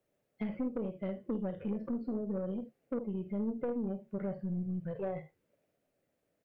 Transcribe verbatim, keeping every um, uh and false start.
Las empresas, igual que los consumidores, utilizan Internet por razones muy variadas.